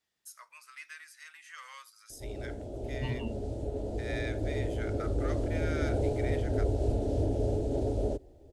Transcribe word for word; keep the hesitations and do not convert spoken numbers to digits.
alguns líderes religiosos, assim, né? Porque, é, veja, a própria Igreja Católica